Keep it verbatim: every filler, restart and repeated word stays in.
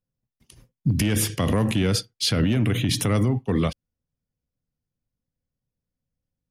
Diez parroquias se habían registrado con la